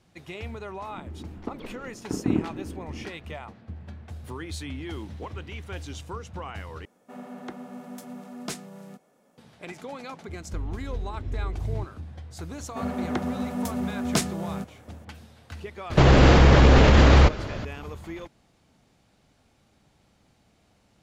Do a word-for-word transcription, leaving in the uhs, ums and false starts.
The game of their lives. I'm curious to see how this one will shake out. For E C U, what are the defense's first priority? And he's going up against a real lockdown corner, so this ought to be a really fun matchup to watch. Kickoff. Let's head down to the field.